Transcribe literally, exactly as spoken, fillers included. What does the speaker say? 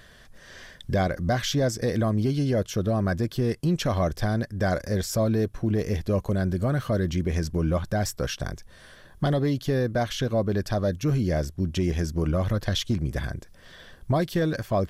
در بخشی از اعلامیه یاد شده آمده که این چهار تن در ارسال پول اهدا کنندگان خارجی به حزب الله دست داشتند، منابعی که بخش قابل توجهی از بودجه حزب الله را تشکیل می دهند. مایکل فالک